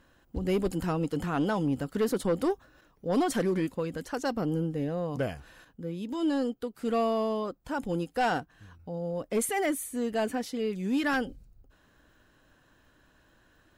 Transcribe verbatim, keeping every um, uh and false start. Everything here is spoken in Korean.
뭐 네이버든 다음이든 다 안 나옵니다. 그래서 저도 원어 자료를 거의 다 찾아봤는데요. 네. 네, 이분은 또 그렇다 보니까 어, 에스엔에스가 사실 유일한